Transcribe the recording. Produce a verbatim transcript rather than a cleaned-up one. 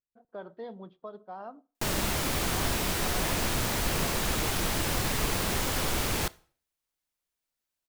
करते मुझ पर काम।